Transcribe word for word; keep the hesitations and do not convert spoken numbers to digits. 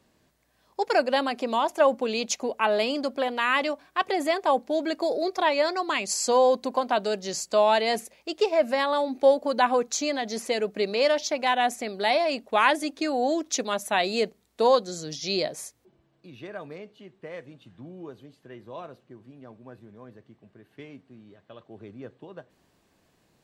O programa, que mostra o político além do plenário, apresenta ao público um Traiano mais solto, contador de histórias e que revela um pouco da rotina de ser o primeiro a chegar à Assembleia e quase que o último a sair todos os dias. E geralmente até vinte e duas, vinte e três horas, porque eu vim em algumas reuniões aqui com o prefeito e aquela correria toda.